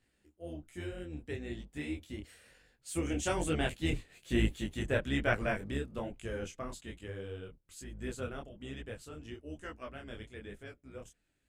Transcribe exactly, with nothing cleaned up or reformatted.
Aucune pénalité qui est sur une chance de marquer qui est, qui, qui est appelée par l'arbitre. Donc, euh, je pense que, que c'est désolant pour bien des personnes. J'ai aucun problème avec la défaite. Lorsque